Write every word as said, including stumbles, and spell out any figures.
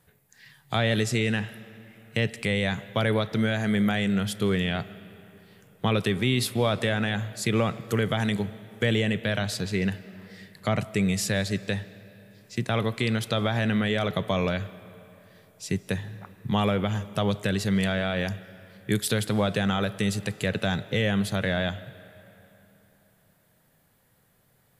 Ajeli siinä hetken ja pari vuotta myöhemmin mä innostuin ja mä aloitin viisivuotiaana ja silloin tuli vähän niin kuin veljeni perässä siinä kartingissa ja sitten siitä alkoi kiinnostaa vähän enemmän jalkapalloa ja sitten mä aloin vähän tavoitteellisemmin ajaa ja yksitoistavuotiaana alettiin sitten kiertää E M-sarjaa ja